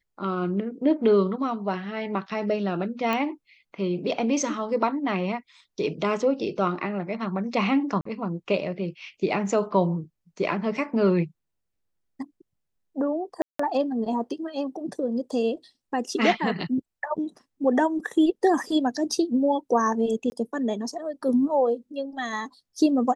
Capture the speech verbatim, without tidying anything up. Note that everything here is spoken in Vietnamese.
ờ, nước nước đường đúng không, và hai mặt hai bên là bánh tráng. Thì biết em biết sao không, cái bánh này á, chị đa số chị toàn ăn là cái phần bánh tráng, còn cái phần kẹo thì chị ăn sau cùng, chị ăn hơi khác người. Đúng, thật là em là người Hà Tĩnh mà em cũng thường như thế. Và chị biết là mùa đông, mùa đông khi tức là khi mà các chị mua quà về thì cái phần đấy nó sẽ hơi cứng rồi, nhưng mà khi mà bọn